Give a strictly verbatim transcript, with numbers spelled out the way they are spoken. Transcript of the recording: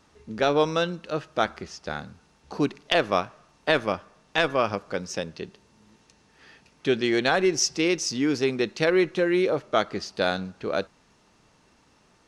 government of Pakistan could ever, ever, ever have consented to the United States using the territory of Pakistan to attack